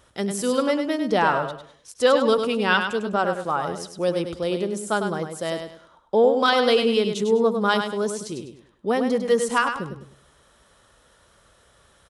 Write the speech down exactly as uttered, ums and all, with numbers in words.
and Suleiman bin Daud, still looking after the butterflies where they played in the sunlight, said, "O my lady and jewel of my felicity, when did this happen?"